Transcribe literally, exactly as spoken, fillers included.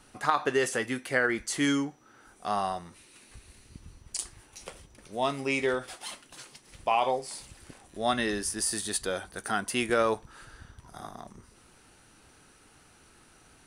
On top of this, I do carry two um, one liter bottles. One is, this is just a the Contigo um,